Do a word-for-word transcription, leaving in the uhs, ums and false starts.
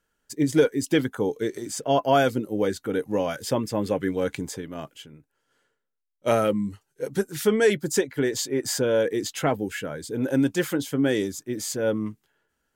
It's look, it's difficult. It, it's I, I haven't always got it right. Sometimes I've been working too much, and um, but for me particularly, it's it's uh, it's travel shows, and and the difference for me is it's um,